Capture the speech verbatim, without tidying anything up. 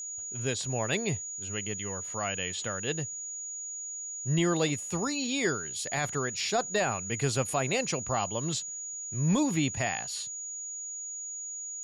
this morning as we get your Friday started. Nearly three years after it shut down because of financial problems, MoviePass